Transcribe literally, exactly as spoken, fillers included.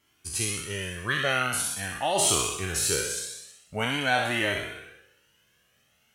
team in rebounds and also in assists. When you have the other.